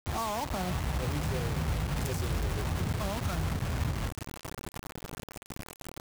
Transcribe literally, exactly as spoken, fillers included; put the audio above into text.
Oh, okay. So he's a, he's a, oh, okay.